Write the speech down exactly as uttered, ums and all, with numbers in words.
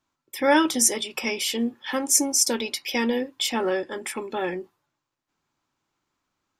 Throughout his education, Hansen studied piano, cello and trombone.